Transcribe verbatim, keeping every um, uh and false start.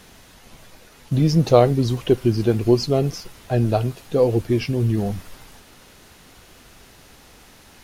In diesen Tagen besucht der Präsident Russlands ein Land der Europäischen Union.